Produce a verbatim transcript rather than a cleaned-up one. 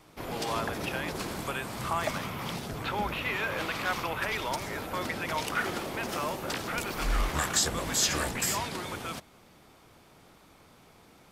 All island chain, but it's timing. Talk here in the capital Halong is focusing on cruise missiles and predator drones. Maximum strength. Beyond